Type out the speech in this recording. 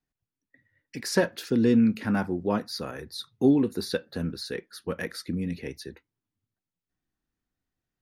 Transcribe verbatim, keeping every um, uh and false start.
Except for Lynn Canaveral Whitesides, all of the September Six were excommunicated.